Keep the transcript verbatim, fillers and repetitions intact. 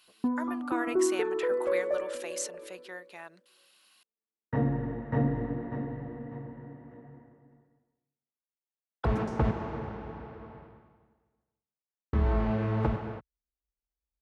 Ermengarde examined her queer little face and figure again.